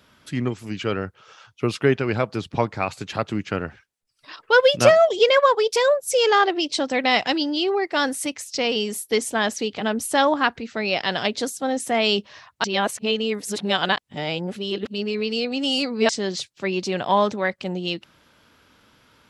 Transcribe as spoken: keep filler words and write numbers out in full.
enough of each other. So it's great that we have this podcast to chat to each other. Well, we no. don't, you know what, we don't see a lot of each other now. I mean, you were gone six days this last week, and I'm so happy for you. And I just want to say, really, really, really, really for you doing all the work in the U K.